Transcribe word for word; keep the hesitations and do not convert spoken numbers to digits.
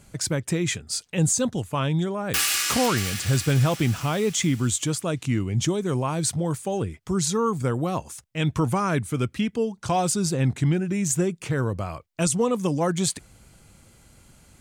expectations, and simplifying your life. Corient has been helping high achievers just like you enjoy their lives more fully, preserve their wealth, and provide for the people, causes, and communities they care about. As one of the largest